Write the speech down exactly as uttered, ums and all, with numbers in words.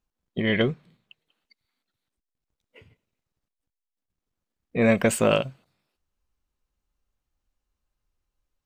入れる。え、なんかさ、